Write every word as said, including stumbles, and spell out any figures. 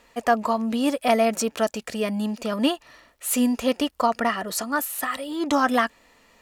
मलाई त गम्भीर एलर्जी प्रतिक्रिया निम्त्याउने सिन्थेटिक कपडाहरूसँग साह्रै डर लाग्छ।